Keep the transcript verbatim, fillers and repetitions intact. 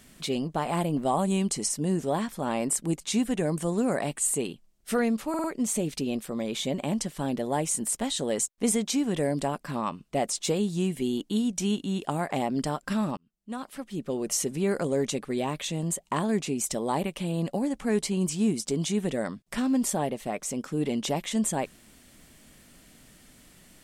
by adding volume to smooth laugh lines with Juvederm Volure X C. For important safety information and to find a licensed specialist, visit Juvederm dot com. That's J U V E D E R M dot com. Not for people with severe allergic reactions, allergies to lidocaine, or the proteins used in Juvederm. Common side effects include injection site...